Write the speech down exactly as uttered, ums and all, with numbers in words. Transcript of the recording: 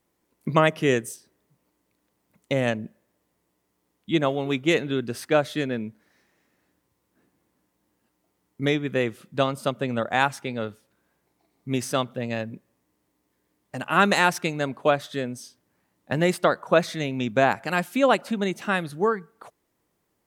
my kids, and, you know, when we get into a discussion and maybe they've done something and they're asking of me something, and and I'm asking them questions, and they start questioning me back. And I feel like too many times we're